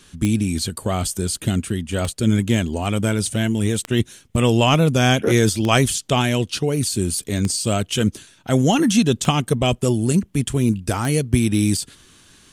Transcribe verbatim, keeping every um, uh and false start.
Beatties across this country, Justin. And again, a lot of that is family history, but a lot of that sure. is lifestyle choices and such. And I wanted you to talk about the link between diabetes